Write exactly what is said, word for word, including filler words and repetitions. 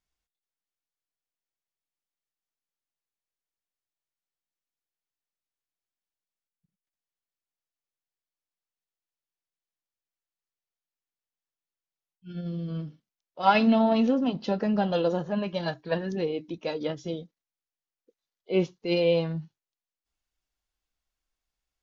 Mm, ay, no, esos me chocan cuando los hacen de que en las clases de ética y así. Este,